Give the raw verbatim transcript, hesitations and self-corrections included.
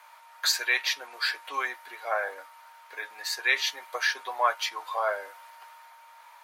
K srečnemu še tuji prihajajo, pred nesrečnim pa še domači uhajajo.